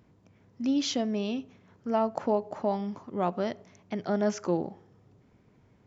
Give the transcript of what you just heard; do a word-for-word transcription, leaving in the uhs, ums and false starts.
Lee Shermay Lau Kuo Kwong Robert and Ernest Goh